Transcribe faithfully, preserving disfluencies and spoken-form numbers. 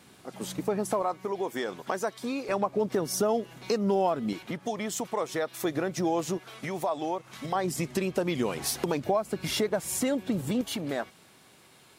que foi restaurado pelo governo. Mas aqui é uma contenção enorme e por isso o projeto foi grandioso e o valor mais de trinta milhões. Uma encosta que chega a cento e vinte metros.